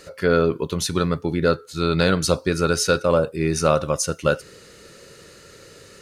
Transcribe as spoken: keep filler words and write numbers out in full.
tak o tom si budeme povídat nejenom za pět, za deset, ale i za dvacet let.